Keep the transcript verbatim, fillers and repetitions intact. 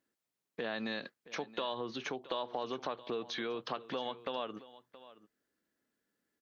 Yani çok daha hızlı, çok daha fazla takla atıyor. Taklamakta vardı.